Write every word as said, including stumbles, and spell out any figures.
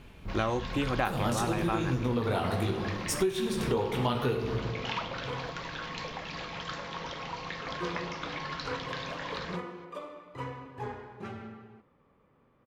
แล้วพี่เขาด่าพี่ว่าอะไรบ้างനിന്നുള്ളവരാണെങ്കിലും specialist ഡോക്ടർമാർക്ക്